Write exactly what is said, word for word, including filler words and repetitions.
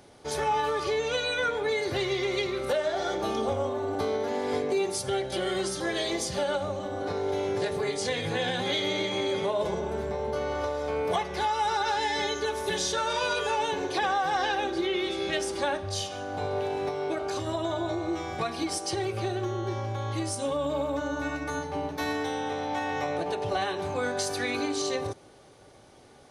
Out here we leave them alone. The inspectors raise hell if we take any home. What kind of fisherman can he his catch? We're calm, but he's taken his own. But the plant works three shifts.